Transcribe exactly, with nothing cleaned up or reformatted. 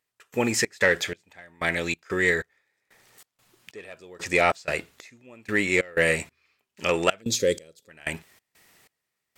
twenty-six starts for his entire minor league career. Did have the work of the offside. two point one three E R A, eleven strikeouts per nine.